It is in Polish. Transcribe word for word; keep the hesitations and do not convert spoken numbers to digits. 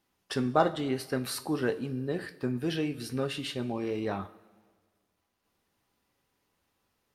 "Czym bardziej jestem w skórze innych, tym wyżej wznosi się moje ja."